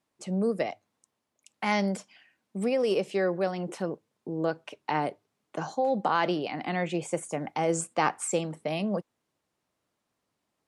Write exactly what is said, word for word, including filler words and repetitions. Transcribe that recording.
to move it. And really, if you're willing to look at the whole body and energy system as that same thing, which